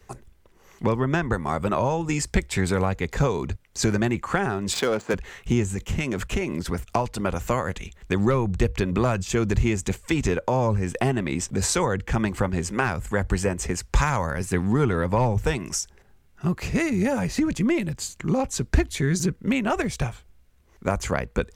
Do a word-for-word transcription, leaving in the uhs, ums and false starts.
Well, remember, Marvin, all these pictures are like a code. So the many crowns show us that he is the King of Kings with ultimate authority. The robe dipped in blood showed that he has defeated all his enemies. The sword coming from his mouth represents his power as the ruler of all things. Okay, yeah, I see what you mean. It's lots of pictures that mean other stuff. That's right, but